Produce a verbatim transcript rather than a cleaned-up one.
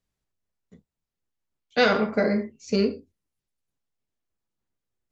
Ah, ok, sim.